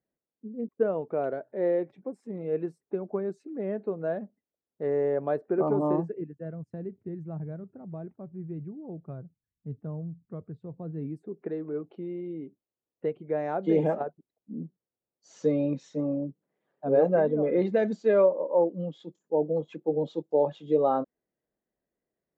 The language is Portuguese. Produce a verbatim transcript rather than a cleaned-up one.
Então, cara, é tipo assim, eles têm um conhecimento, né? É, mas pelo que eu sei, eles, Aham. eles eram C L T, eles largaram o trabalho para viver de WoW, cara. Então, para a pessoa fazer isso, creio eu que tem que ganhar Que bem, re- sabe? Sim, sim. É Na minha verdade. opinião. mesmo. Eles devem ser ó, ó, um, su- algum tipo algum suporte de lá.